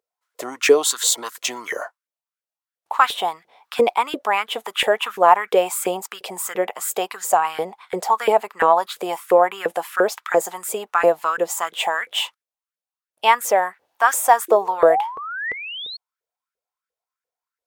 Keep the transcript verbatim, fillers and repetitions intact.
through Joseph Smith, Junior Question: Can any branch of the Church of Latter-day Saints be considered a stake of Zion until they have acknowledged the authority of the First Presidency by a vote of said church? Answer: Thus says the Lord.